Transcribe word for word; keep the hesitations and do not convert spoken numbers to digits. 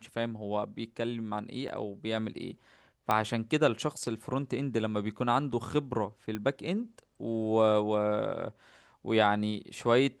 مش فاهم هو بيتكلم عن ايه او بيعمل ايه. فعشان كده الشخص الفرونت اند لما بيكون عنده خبرة في الباك اند و... و... ويعني شوية